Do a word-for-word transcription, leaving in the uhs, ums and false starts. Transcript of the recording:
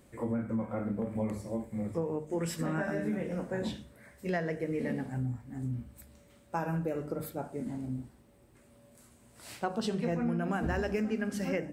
Comment naman ka din po, molos ako. Oo, puros mga ano, nilalagyan nila ng ano, ng parang velcro flap yung ano mo. Tapos yung head mo naman, lalagyan din ng sa head.